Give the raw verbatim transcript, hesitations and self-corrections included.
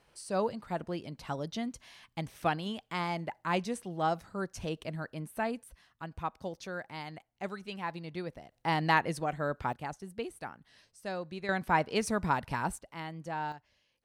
so incredibly intelligent and funny. And I just love her take and her insights on pop culture and everything having to do with it. And that is what her podcast is based on. So Be There in Five is her podcast. And uh,